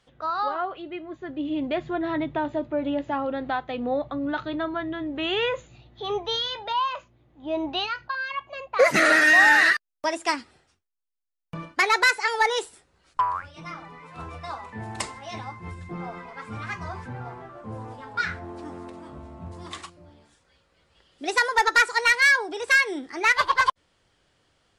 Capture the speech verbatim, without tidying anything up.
ko. Wow, ibig mo sabihin, Bes, one hundred thousand per day ang sahod ng tatay mo? Ang laki naman nun, Bes. Hindi, Bes. Yun din ang pangarap ng tatay mo. Walis ka. Palabas ang walis. Oh, yan na. Oh, ito. Ayan, oh. Oh, labas na lahat, oh. Oh, yan pa. Bilisan mo, ba papasok ang langaw? Bilisan. Ang langaw papasok.